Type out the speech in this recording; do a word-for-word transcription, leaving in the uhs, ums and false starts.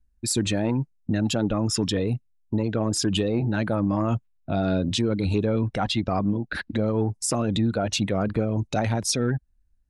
Surjang, Namjandong Sulje, Nagong Surje, Naigon Ma, uh, Juagahido, Gachi Babmuk, Go, Saladu Gachi God Go, Daihatsur,